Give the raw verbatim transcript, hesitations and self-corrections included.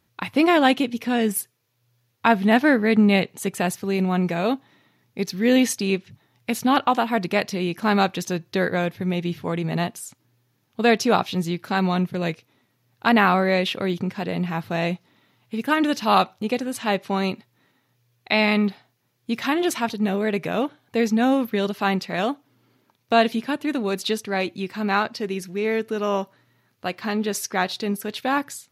I think I like it because I've never ridden it successfully in one go. It's really steep. It's not all that hard to get to. You climb up just a dirt road for maybe forty minutes. Well, there are two options. You climb one for like an hour-ish, or you can cut it in halfway. If you climb to the top, you get to this high point, and you kind of just have to know where to go. There's no real defined trail. But if you cut through the woods just right, you come out to these weird little, like kind of just scratched in switchbacks.